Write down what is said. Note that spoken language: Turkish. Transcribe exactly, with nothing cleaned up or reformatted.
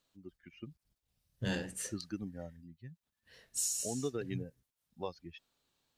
küsüm. Evet. Kızgınım yani lige. Onda da yine vazgeçtim.